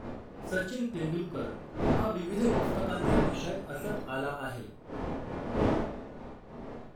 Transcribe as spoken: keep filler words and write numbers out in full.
सचिन तेंडुलकर हा विविध पुस्तकांचा विषय असत आला आहे.